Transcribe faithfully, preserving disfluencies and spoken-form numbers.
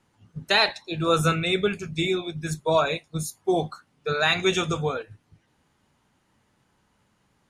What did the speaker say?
That it was unable to deal with this boy who spoke the language of the world.